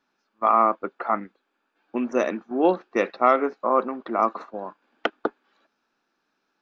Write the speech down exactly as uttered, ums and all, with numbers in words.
war bekannt, unser Entwurf der Tagesordnung lag vor.